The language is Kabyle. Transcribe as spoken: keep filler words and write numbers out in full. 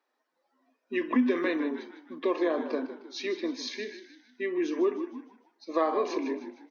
Yewwi-d amaynut, dduṛt iɛeddan, s yiwet n tesfit i uzwel tbeɛdeḍ fell-i.